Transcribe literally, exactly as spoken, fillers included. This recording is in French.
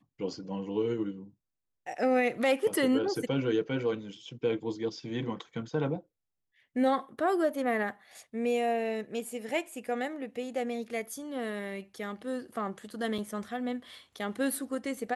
Genre, c'est dangereux ou... Euh, Ouais, bah Genre, écoute, euh, c'est pas, non, c'est c'est pas, genre, y a pas genre une super grosse guerre civile ou un truc comme ça là-bas? non, pas au Guatemala. Mais, euh, mais c'est vrai que c'est quand même le pays d'Amérique latine euh, qui est un peu, enfin plutôt d'Amérique centrale même, qui est un peu sous-coté. C'est pas